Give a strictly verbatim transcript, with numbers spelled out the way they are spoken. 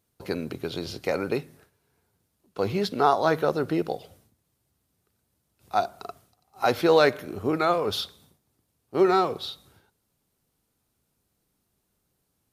because he's a Kennedy, but he's not like other people. I I feel like, who knows? Who knows?